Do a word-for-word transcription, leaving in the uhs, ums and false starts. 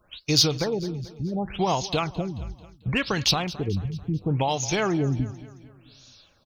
is available at Annex Wealth dot com. Different types of investments involve varying